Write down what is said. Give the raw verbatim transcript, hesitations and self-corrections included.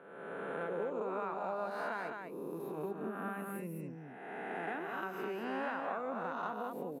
Ɔba a ɔwɔ strike, obu ansi. Ɛma afei a ɔreba abɔfo